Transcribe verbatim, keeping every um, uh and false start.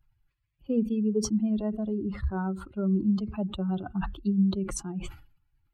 Heddi fydd y tymheredd ar ei uchaf rhwng un deg pedwar ac un deg saith.